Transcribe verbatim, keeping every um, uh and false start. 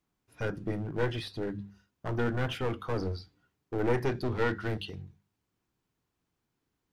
had been registered under natural causes related to her drinking.